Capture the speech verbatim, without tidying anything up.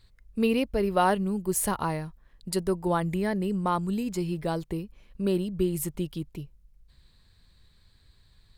ਮੇਰੇ ਪਰਿਵਾਰ ਨੂੰ ਗੁੱਸਾ ਆਇਆ ਜਦੋਂ ਗੁਆਂਢੀਆਂ ਨੇ ਮਾਮੂਲੀ ਜਿਹੀ ਗੱਲ 'ਤੇ ਮੇਰੀ ਬੇਇੱਜ਼ਤੀ ਕੀਤੀ।